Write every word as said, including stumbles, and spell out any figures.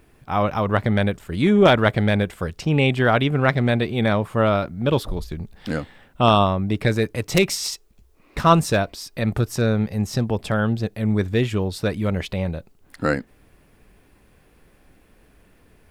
I would, I would recommend it for you. I'd recommend it for a teenager. I'd even recommend it, you know, for a middle school student. Yeah. Um, because it, it takes concepts and puts them in simple terms and, and with visuals so that you understand it. Right.